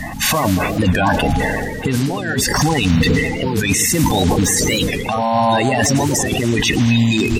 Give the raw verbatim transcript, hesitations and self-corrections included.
From the docket, his lawyers claimed it was a simple mistake. Uh, yeah, simple mistake in which we